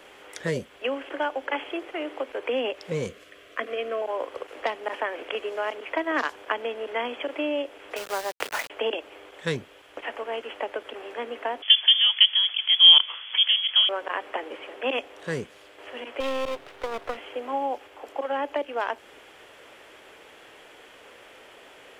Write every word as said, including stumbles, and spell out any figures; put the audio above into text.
はい、様子がおかしいということで、ええ、姉の旦那さん、義理の兄から姉に内緒で電話が来まして、はい、里帰りした時に何か電話があったんですよね。はい、それで私も心当たりはあって